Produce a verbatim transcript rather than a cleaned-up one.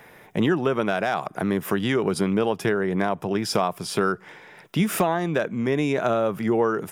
and you're living that out. I mean, for you, it was in military and now police officer. Do you find that many of your